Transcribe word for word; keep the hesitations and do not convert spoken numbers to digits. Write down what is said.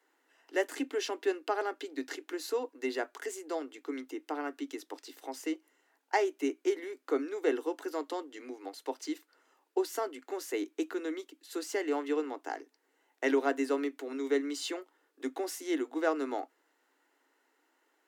La triple championne paralympique de triple saut, déjà présidente du comité paralympique et sportif français, a été élue comme nouvelle représentante du mouvement sportif au sein du Conseil économique, social et environnemental. Elle aura désormais pour nouvelle mission de conseiller le gouvernement